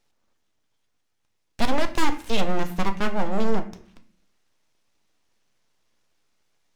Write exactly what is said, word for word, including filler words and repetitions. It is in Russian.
Перемотать фильм на сороковую минуту.